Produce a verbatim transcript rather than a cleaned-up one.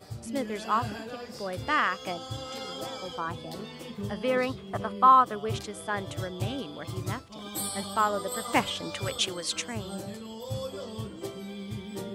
Smithers often kicked the boy back and did by him, averring that the father wished his son to remain where he left him and follow the profession to which he was trained.